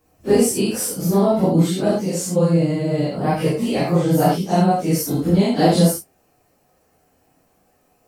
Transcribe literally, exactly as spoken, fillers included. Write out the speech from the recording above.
SpaceX znova používa tie svoje rakety, akože zachytáva tie stupne, najčas